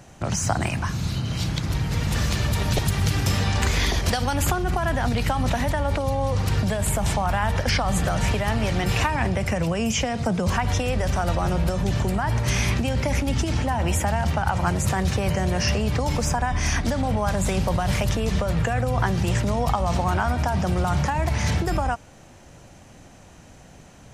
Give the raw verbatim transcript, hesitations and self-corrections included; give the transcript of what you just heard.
نورستا نعیمه. د افغانستان لپاره د امریکا متحده ایالاتو د سفارت شازدافیره میرمن کارن ډکر وایي چې په دوحه کې د طالبانو د حکومت د یو تخنیکی پلاوی سره په افغانستان کې د نشئی توکو سره د مبارزې په برخه کې په ګډو اندېښنو او افغانانو ته د ملاتړ د برابر